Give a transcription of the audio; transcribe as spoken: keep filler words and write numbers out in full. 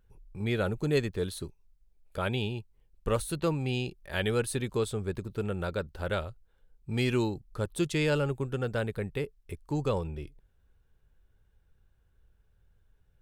మీరనుకునేది తెలుసు, కానీ ప్రస్తుతం మీ యానివర్సరీ కోసం వెతుకుతున్న నగ ధర మీరు ఖర్చు చేయాలనుకుంటున్న దానికంటే ఎక్కువగా ఉంది.